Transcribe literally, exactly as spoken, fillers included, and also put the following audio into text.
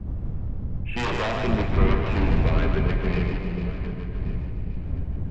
She is often referred to by the nickname